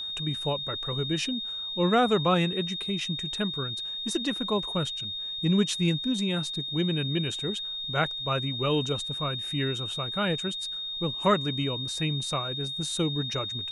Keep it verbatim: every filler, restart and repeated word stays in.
to be fought by prohibition, or rather by an education to temperance, is a difficult question, in which the enthusiastic women administrators, backed by the well-justified fears of psychiatrists, will hardly be on the same side as the sober judgment